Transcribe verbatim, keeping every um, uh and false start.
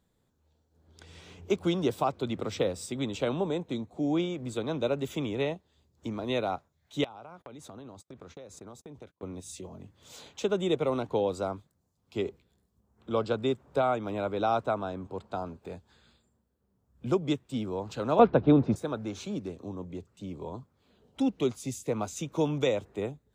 E quindi è fatto di processi, quindi c'è un momento in cui bisogna andare a definire in maniera chiara quali sono i nostri processi, le nostre interconnessioni. C'è da dire però una cosa, che l'ho già detta in maniera velata ma è importante. L'obiettivo, cioè una volta che un sistema decide un obiettivo, tutto il sistema si converte